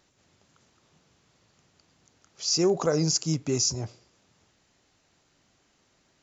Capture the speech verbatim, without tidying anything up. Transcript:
все украинские песни